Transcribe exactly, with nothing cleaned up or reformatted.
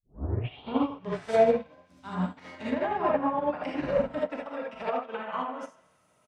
Okay. Uh, and then I went home and I laid on the couch and I almost